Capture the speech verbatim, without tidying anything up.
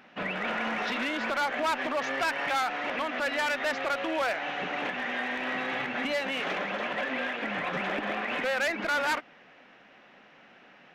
Sinistra quattro, stacca, non tagliare, destra due, tieni per entra largo.